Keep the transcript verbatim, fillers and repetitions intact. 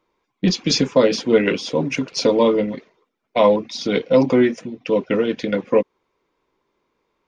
It specifies various objects, allowing out the algorithm to operate in a program.